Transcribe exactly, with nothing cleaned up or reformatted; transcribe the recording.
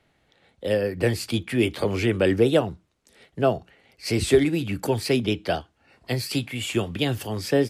euh, d'institut étranger malveillant. Non, c'est celui du Conseil d'État, institution bien française